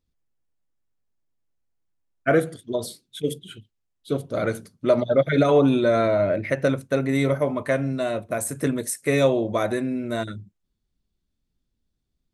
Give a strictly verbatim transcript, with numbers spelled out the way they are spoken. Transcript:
عرفت خلاص، شفت شفت شفت عرفت لما يروحوا يلاقوا ال- الحته اللي في التلج دي، يروحوا مكان بتاع الست المكسيكيه وبعدين.